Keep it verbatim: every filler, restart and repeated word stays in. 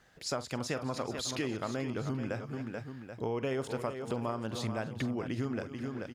Så kan man se att de har så obskyra mängder humle. Och det är ofta för att de använder så himla dålig humle.